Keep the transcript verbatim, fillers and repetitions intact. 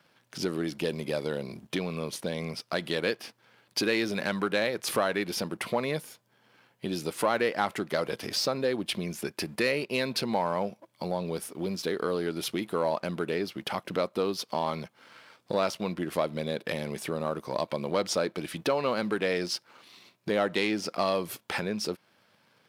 because everybody's getting together and doing those things. I get it. Today is an Ember Day. It's Friday, December twentieth. It is the Friday after Gaudete Sunday, which means that today and tomorrow, along with Wednesday earlier this week, are all Ember Days. We talked about those on the last One Beer Five Minute, and we threw an article up on the website. But if you don't know Ember Days, they are days of penance, of